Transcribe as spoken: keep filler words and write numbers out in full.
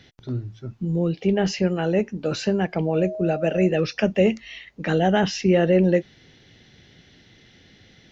Multinazionalek dozenaka molekula berri dauzkate galaraziaren lekuan.